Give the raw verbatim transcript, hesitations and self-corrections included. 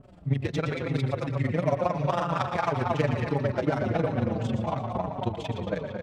mi piacerebbe che venisse fatta di più in Europa, ma a causa di gente come italiani non si fa quanto si dovrebbe.